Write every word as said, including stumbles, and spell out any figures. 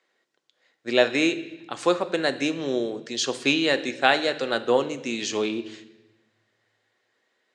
Δηλαδή, αφού έχω απέναντί μου την Σοφία, τη Θάλια, τον Αντώνη, τη Ζωή,